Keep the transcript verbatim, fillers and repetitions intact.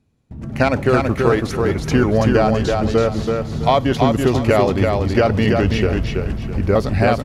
Kind of character traits that a tier one guy needs to possess. Obviously, the physicality, he's got to be in good shape. He doesn't have